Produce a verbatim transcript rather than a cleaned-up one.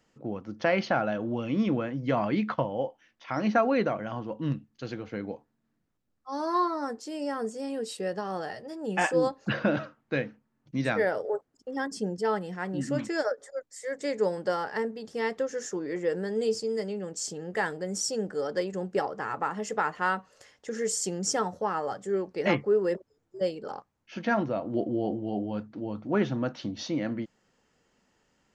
果子摘下来闻一闻，咬一口，尝一下味道，然后说，嗯，这是个水果。哦，这样，今天又学到了。那你哎，说，对，你讲，是我挺想请教你哈，你说嗯嗯，这就是其实这种的 M B T I 都是属于人们内心的那种情感跟性格的一种表达吧？它是把它就是形象化了，就是给它哎，归为类了。是这样子啊，我我我我我为什么挺信 M B？